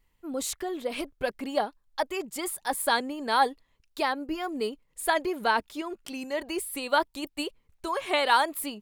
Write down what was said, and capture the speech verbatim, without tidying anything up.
ਮੁਸ਼ਕਲ ਰਹਿਤ ਪ੍ਰਕਿਰਿਆ ਅਤੇ ਜਿਸ ਆਸਾਨੀ ਨਾਲ ਕੈਮਬੀਅਮ ਨੇ ਸਾਡੇ ਵੈਕੀਊਮ ਕਲੀਨਰ ਦੀ ਸੇਵਾ ਕੀਤੀ ਤੋਂ ਹੈਰਾਨ ਸੀ।